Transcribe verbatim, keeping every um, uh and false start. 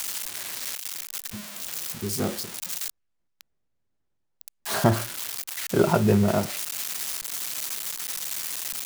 بالظبط. إلى حد ما.